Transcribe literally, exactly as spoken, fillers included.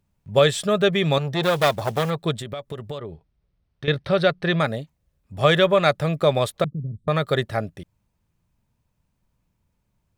ବୈଷ୍ଣୋଦେବୀ ମନ୍ଦିର ବା ଭବନକୁ ଯିବା ପୂର୍ବରୁ ତୀର୍ଥଯାତ୍ରୀମାନେ ଭୈରବନାଥଙ୍କ ମସ୍ତକ ଦର୍ଶନ କରିଥାନ୍ତି ।